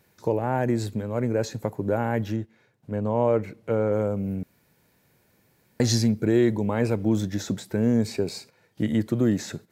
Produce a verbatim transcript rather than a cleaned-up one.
escolares, menor ingresso em faculdade, menor um, mais desemprego, mais abuso de substâncias e, e tudo isso.